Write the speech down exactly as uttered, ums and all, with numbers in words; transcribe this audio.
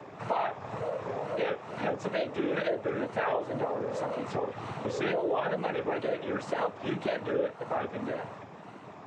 That's about doing it for a thousand dollars or something. So you save a lot of money by getting yourself. You can do it if I can do it.